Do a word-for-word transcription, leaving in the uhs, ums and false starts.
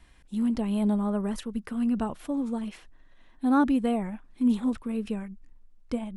You and Diane and all the rest will be going about full of life, and I'll be there, in the old graveyard, dead.